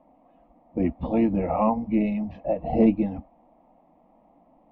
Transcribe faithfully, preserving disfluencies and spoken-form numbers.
They play their home games at Hagen